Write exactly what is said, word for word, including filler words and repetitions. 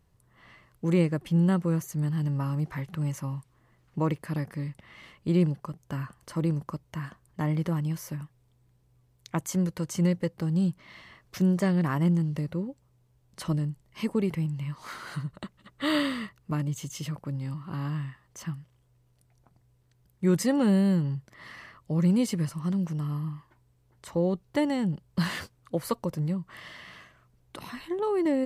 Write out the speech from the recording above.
우리 애가 빛나 보였으면 하는 마음이 발동해서 머리카락을 이리 묶었다 저리 묶었다 난리도 아니었어요. 아침부터 진을 뺐더니 분장을 안 했는데도 저는 해골이 돼 있네요. 많이 지치셨군요. 아, 참. 요즘은 어린이집에서 하는구나. 저 때는 없었거든요. 할로윈을